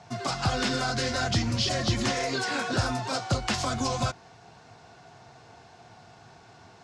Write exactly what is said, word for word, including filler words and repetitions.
Balladyna, dżin siedzi w niej, lampa to twa głowa.